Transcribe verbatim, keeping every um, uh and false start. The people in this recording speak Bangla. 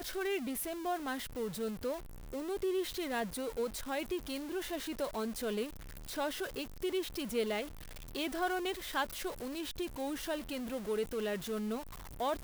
বছরের ডিসেম্বর মাস পর্যন্ত ঊনতিরিশটি রাজ্য ও ছয়টি কেন্দ্রশাসিত অঞ্চলে ছশো একতিরিশটি জেলায় এ ধরনের সাতশো ঊনিশটি কৌশল কেন্দ্র গড়ে তোলার জন্য অর্থ